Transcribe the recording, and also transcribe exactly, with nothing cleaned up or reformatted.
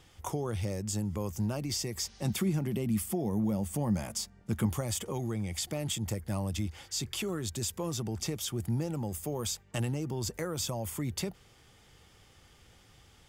core heads in both ninety-six and three hundred eighty-four well formats. The compressed O-ring expansion technology secures disposable tips with minimal force and enables aerosol-free tip